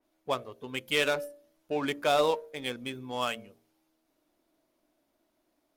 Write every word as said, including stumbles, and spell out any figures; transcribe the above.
Cuando tú me quieras, publicado en el mismo año.